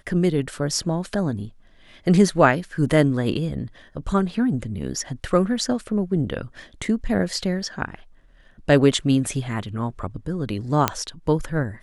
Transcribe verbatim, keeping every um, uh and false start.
committed for a small felony, and his wife, who then lay in, upon hearing the news, had thrown herself from a window two pair of stairs high, by which means he had in all probability lost both her